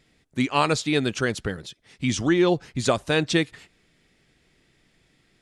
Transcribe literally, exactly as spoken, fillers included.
The honesty and the transparency. He's real. He's authentic.